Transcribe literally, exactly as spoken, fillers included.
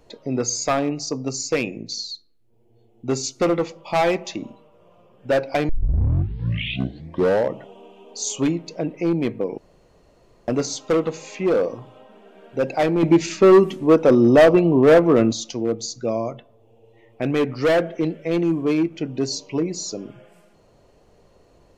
in the signs of the saints, the spirit of piety, that I may of God, sweet and amiable, and the spirit of fear, that I may be filled with a loving reverence towards God, and may dread in any way to displease Him.